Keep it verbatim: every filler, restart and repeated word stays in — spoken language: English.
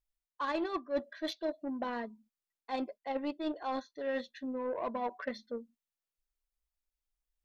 I know good crystal from bad, and everything else there is to know about crystal.